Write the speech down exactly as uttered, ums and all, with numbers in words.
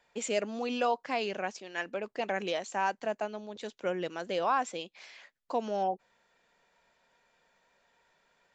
ser muy loca e irracional, pero que en realidad está tratando muchos problemas de base, como